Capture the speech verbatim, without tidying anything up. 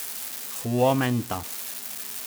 Huomenta.